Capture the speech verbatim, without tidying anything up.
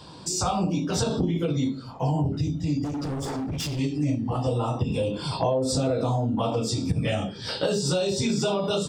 शाम की कसर पूरी कर दी और देखते देखते उसके पीछे इतने बादल आते गए और सारा गांव बादल से घिर गया। ऐसी जबरदस्त